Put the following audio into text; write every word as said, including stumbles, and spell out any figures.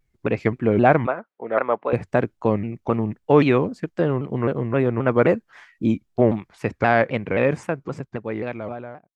Por ejemplo, el arma, un arma puede estar con, con un hoyo, ¿cierto? En un, un- un hoyo en una pared y ¡pum! Se está en reversa, entonces te puede llegar la bala